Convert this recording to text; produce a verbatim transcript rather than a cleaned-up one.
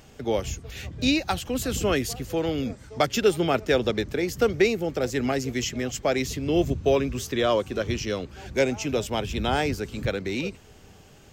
negócio. E as concessões que foram batidas no martelo da B três também vão trazer mais investimentos para esse novo polo industrial aqui da região, garantindo as marginais aqui em Carambeí.